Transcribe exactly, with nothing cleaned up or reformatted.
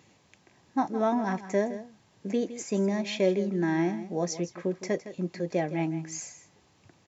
Not long after, lead singer Shirley Nair was recruited into their ranks.